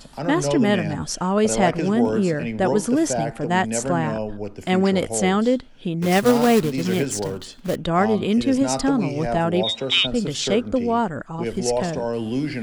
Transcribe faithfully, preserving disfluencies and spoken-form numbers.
I don't Master know Meadow Mouse always had like one ear that was listening for that slap, and when it holds. sounded, he never not, waited an instant, words. but darted um, into his tunnel without even having to shake the water off his coat.